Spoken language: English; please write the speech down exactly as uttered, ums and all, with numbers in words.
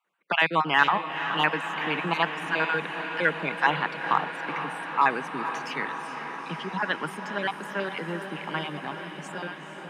But I will now. When I was creating that episode, there were points I had to pause because I was moved to tears. If you haven't listened to that episode, it is the I Am Enough episode.